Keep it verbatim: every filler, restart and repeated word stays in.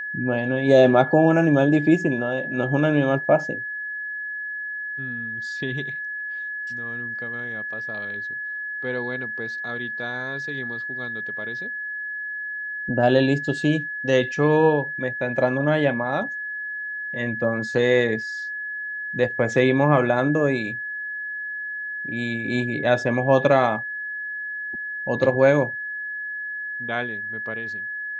Bueno, y además con un animal difícil, no es, no es un animal fácil. Mm, sí, no, nunca me había pasado eso. Pero bueno, pues ahorita seguimos jugando, ¿te parece? Dale, listo, sí. De hecho, me está entrando una llamada, entonces después seguimos hablando y, y, y hacemos otra, otro juego. Dale, me parece.